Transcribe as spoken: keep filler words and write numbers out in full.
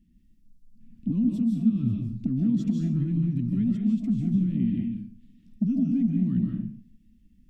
Lonesome Dove, the real story behind one of the greatest westerns ever made. Little Big Horn.